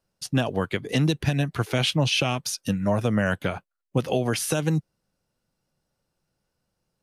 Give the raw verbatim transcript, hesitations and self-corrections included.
network of independent professional shops in North America with over seven